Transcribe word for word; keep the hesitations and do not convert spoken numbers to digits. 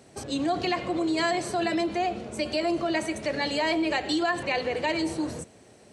Y no que las comunidades solamente se queden con las externalidades negativas de albergar en sus